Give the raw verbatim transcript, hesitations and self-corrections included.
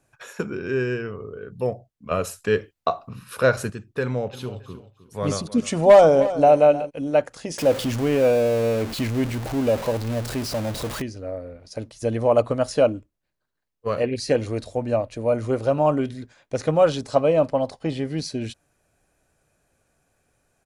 Et, euh, bon, bah, c'était. Ah, frère, c'était tellement absurde que. Mais Voilà. surtout, tu vois, euh, la, la- l'actrice là qui jouait, euh, qui jouait du coup la coordinatrice en entreprise, là, euh, celle qu'ils allaient voir la commerciale, Ouais. elle aussi, elle jouait trop bien. Tu vois, elle jouait vraiment le. le- Parce que moi, j'ai travaillé un peu en entreprise, j'ai vu ce,